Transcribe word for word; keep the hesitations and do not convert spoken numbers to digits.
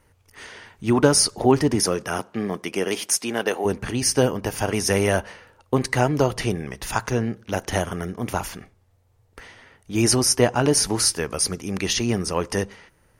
Judas holte die Soldaten und die Gerichtsdiener der Hohenpriester und der Pharisäer und kam dorthin mit Fackeln, Laternen und Waffen. Jesus, der alles wusste, was mit ihm geschehen sollte,